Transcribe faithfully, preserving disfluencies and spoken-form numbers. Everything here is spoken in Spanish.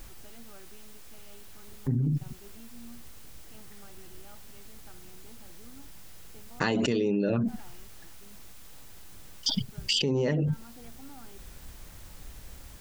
Hoteles o Airbnb que hay ahí por Lima que están bellísimos, que en su mayoría ofrecen también desayuno. Tengo Ay, qué lindo. para eso, sí. Entonces, Genial. nada más sería como de